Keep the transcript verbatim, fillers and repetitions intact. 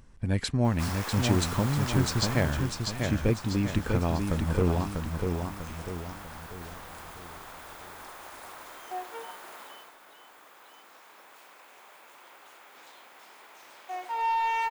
The next morning, next when morning, she was combing the prince's hair, hair, she begged leave to cut off another lock.